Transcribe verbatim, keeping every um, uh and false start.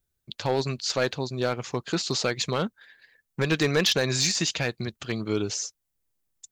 tausend, zweitausend Jahre vor Christus, sag ich mal, wenn du den Menschen eine Süßigkeit mitbringen würdest,